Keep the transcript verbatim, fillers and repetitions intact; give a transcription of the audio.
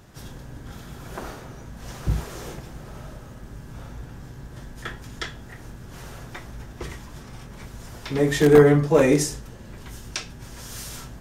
Make sure they're in place.